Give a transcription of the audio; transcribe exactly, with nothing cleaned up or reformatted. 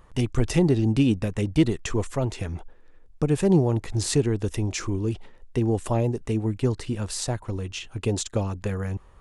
They pretended indeed that they did it to affront him, but if anyone consider the thing truly, they will find that they were guilty of sacrilege against God therein.